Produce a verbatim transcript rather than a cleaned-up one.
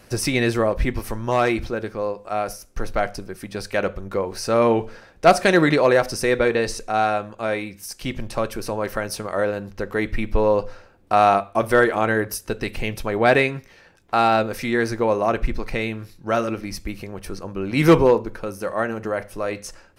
to see in Israel, people from my political uh, perspective, if we just get up and go. So that's kind of really all I have to say about it. Um, I keep in touch with all my friends from Ireland. They're great people. Uh, I'm very honoured that they came to my wedding. Um, a few years ago, a lot of people came, relatively speaking, which was unbelievable because there are no direct flights.